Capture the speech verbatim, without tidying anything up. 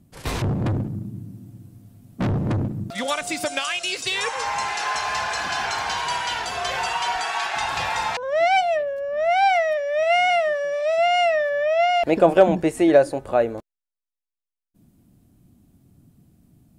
You want to see some nineties, dude? Mec, en vrai, mon P C, il a son prime.